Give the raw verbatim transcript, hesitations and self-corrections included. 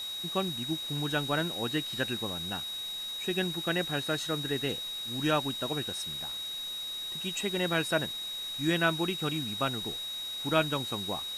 링컨 미국 국무장관은 어제 기자들과 만나 최근 북한의 발사 실험들에 대해 우려하고 있다고 밝혔습니다. 특히 최근의 발사는 유엔 안보리 결의 위반으로 불안정성과